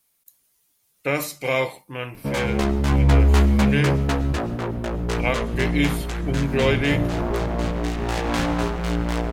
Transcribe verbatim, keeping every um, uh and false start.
Das braucht man für eine Stunde. Ragde ist ungläubig.